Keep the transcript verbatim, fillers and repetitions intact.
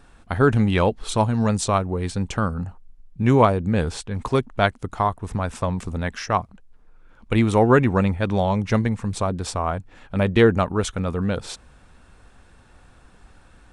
I heard him yelp, saw him run sideways and turn, knew I had missed, and clicked back the cock with my thumb for the next shot. But he was already running headlong, jumping from side to side, and I dared not risk another miss.